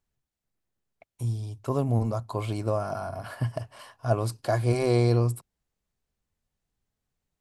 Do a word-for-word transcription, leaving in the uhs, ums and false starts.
Y todo el mundo ha corrido a, a los cajeros.